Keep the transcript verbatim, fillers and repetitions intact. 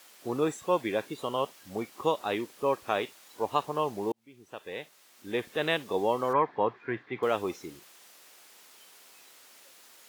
ঊনৈছশ বিৰাশী চনত মুখ্য আয়ুক্তৰ ঠাইত প্ৰশাসনৰ মুৰব্বী হিচাপে লেফটেনেণ্ট গভৰ্ণৰৰ পদ সৃষ্টি কৰা হৈছিল।